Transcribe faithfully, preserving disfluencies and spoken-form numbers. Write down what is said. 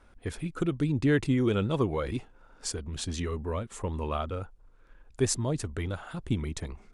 "If he could have been dear to you in another way," said Missus Yeobright from the ladder, "this might have been a happy meeting."